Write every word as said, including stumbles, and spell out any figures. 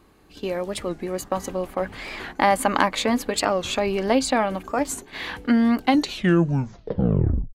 here, which will be responsible for uh, some actions, which I'll show you later on, of course. Um, and here we've